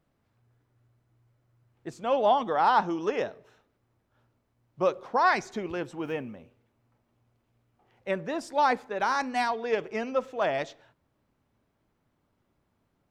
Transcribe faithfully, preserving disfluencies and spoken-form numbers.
It's no longer I who live, but Christ who lives within me. And this life that I now live in the flesh,